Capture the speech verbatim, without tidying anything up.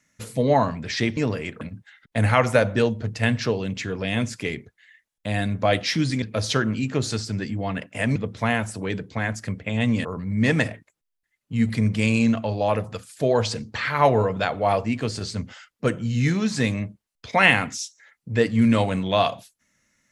form, the shape, and how does that build potential into your landscape? And by choosing a certain ecosystem that you want to emulate the plants, the way the plants companion or mimic, you can gain a lot of the force and power of that wild ecosystem, but using plants that you know and love.